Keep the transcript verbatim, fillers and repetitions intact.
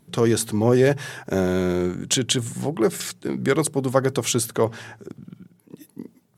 to jest moje. Czy, czy w ogóle, w, biorąc pod uwagę to wszystko,